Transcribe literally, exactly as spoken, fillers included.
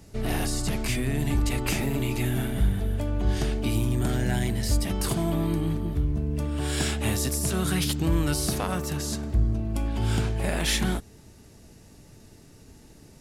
Er ist der König der Könige, ihm allein ist der Thron. Er sitzt zur Rechten des Vaters, Herrscher